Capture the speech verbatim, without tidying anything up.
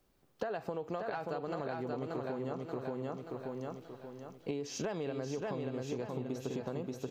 Telefonoknak általában nem a legjobb mikrofonja, mikrofonja, mikrofonja, és remélem ez jobb hangminőséget fog biztosítani.